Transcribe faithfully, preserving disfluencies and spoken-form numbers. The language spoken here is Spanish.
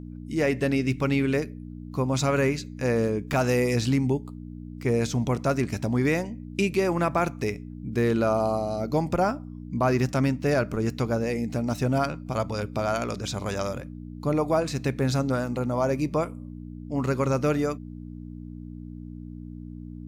Y ahí tenéis disponible, como sabréis, el K D Slimbook, que es un portátil que está muy bien y que una parte de la compra va directamente al proyecto K D Internacional para poder pagar a los desarrolladores. Con lo cual, si estáis pensando en renovar equipos, un recordatorio: